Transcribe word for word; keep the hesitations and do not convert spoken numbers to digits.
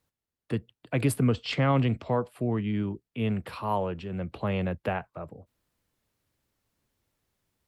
the, I guess, the most challenging part for you in college and then playing at that level?